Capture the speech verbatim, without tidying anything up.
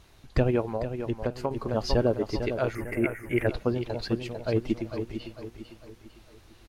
Ultérieurement, les plateformes commerciales avaient été ajoutées et la troisième conception a été développée.